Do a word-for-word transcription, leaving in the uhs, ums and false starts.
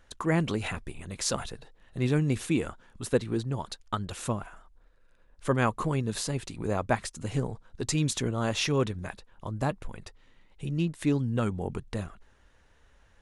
grandly happy and excited, and his only fear was that he was not under fire. From our coign of safety with our backs to the hill, the teamster and I assured him that, on that point, he need feel no morbid doubt.